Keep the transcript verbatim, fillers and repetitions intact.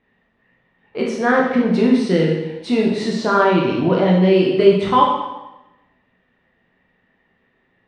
It's not conducive to society, and they, they talk